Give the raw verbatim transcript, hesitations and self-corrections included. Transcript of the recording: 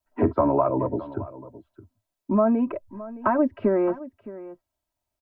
Hits on a lot of levels too. Monique, Monique I was curious. I was curious.